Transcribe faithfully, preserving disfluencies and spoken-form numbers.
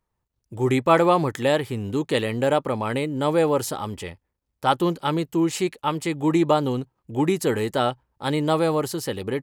गुढी पाडवा म्हटल्यार हिंदू कॅलेंडरा प्रमाणें नवें वर्स आमचें, तातूंत आमी तुळशीक आमचे गुडी बांदून गुडी चडयता आनी नवें वर्स सॅलेब्रेट